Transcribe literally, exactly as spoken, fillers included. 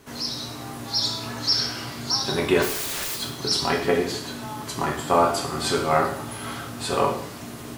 And again, it's, it's my taste, it's my thoughts on the cigar. So